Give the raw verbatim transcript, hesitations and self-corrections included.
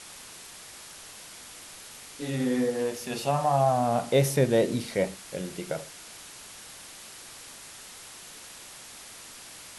Eh, se llama S D I G, el ticker.